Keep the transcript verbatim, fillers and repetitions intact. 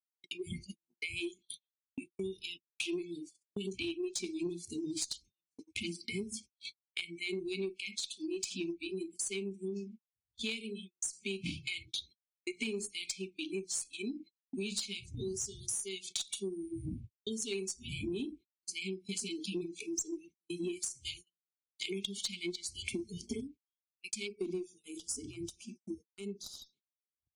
Today, we appoint a meeting one of the most presidents, and then when you get to meet him, being in the same room, hearing him speak and the things that he believes in, which have also served to also inspire me as a young person coming from Zimbabwe. Yes, there are a lot of challenges that we go through, but I believe we are resilient people. And